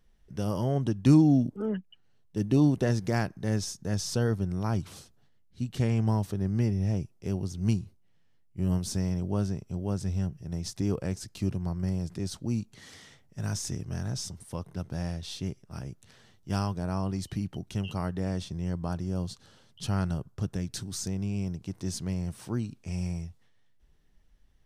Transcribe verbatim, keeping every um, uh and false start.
the on the dude, mm. the dude that's got that's that's serving life, he came off and admitted, hey, it was me. You know what I'm saying? It wasn't it wasn't him, and they still executed my mans this week. And I said, man, that's some fucked up ass shit. Like, y'all got all these people, Kim Kardashian and everybody else, trying to put their two cent in to get this man free, and